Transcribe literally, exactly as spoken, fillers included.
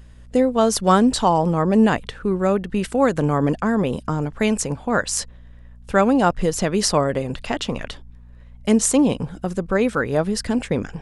There was one tall Norman knight who rode before the Norman army on a prancing horse, throwing up his heavy sword and catching it, and singing of the bravery of his countrymen.